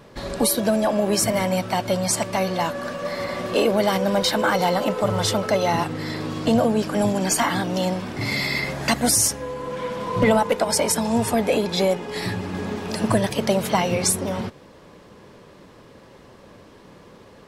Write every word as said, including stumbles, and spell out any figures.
Gusto daw niya umuwi sa nanay at tatay niya sa Tarlac. Eh, wala naman siya maalalang impormasyon, kaya inuuwi ko lang muna sa amin. Tapos, lumapit ako sa isang home for the aged. Doon ko nakita yung flyers niyo.